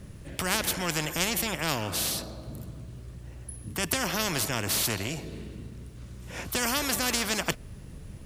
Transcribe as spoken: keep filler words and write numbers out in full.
perhaps more than anything else, that their home is not a city. Their home is not even a